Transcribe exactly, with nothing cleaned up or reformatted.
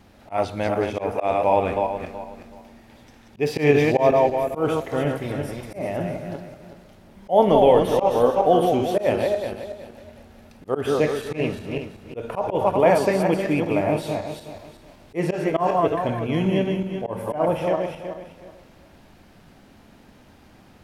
as members of that body. This is what First Corinthians ten on the Lord's Supper also says. Verse sixteen, the cup of blessing which we bless, is it not the communion or fellowship